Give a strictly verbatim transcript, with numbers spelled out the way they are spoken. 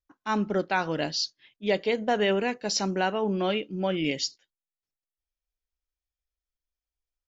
amb Protàgores, i aquest va veure que semblava un noi molt llest.